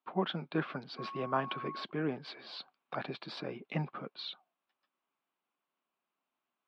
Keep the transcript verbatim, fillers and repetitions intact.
important difference is the amount of experiences, that is to say, inputs.